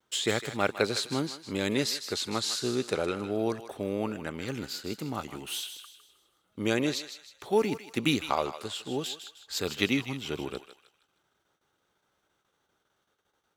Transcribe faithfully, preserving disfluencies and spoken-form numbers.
صحت مرکزس منٛز میٲنس قسمس سۭتۍ رلن وول خوٗن نہٕ میلنہٕ سۭتۍ مایوس۔ میٲنس فوری طبی حالتس اوس سرجری ہُند ضرورت۔